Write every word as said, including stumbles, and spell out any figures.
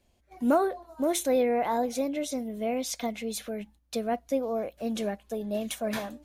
Most later Alexanders in various countries were directly or indirectly named for him.